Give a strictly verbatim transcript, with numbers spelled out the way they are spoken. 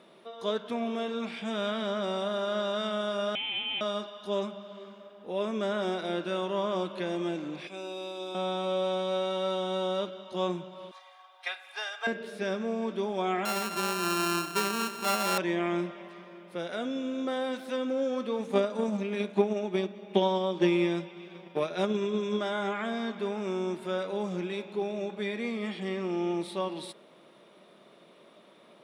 ما الحاقة وما أدراك ما الحاقة كذبت ثمود وعاد بالقارعة فأما ثمود فأهلكوا بالطاغية وأما عاد فأهلكوا بريح صرصر